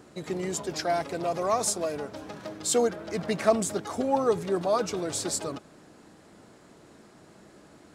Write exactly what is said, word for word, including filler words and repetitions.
you can use to track another oscillator. So it, it becomes the core of your modular system.